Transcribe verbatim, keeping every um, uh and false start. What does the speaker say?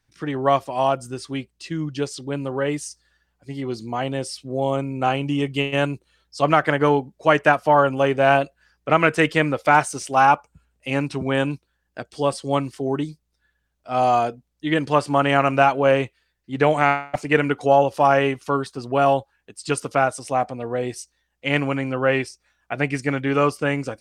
pretty rough odds this week to just win the race. I think he was minus one ninety again. So I'm not going to go quite that far and lay that, but I'm going to take him the fastest lap and to win at plus one forty. Uh, you're getting plus money on him that way. You don't have to get him to qualify first as well. It's just the fastest lap in the race and winning the race. I think he's going to do those things. I